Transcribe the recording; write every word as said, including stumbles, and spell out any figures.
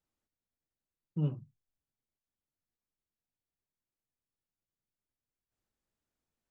음,